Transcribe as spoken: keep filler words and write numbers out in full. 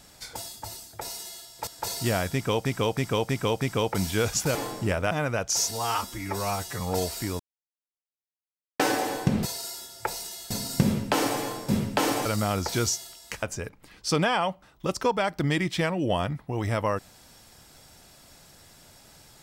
Yeah, I think open, think open, think open, think open, think open, just that. Yeah, that kind of that sloppy rock and roll feel. That amount is just cuts it. So now let's go back to MIDI channel one, where we have our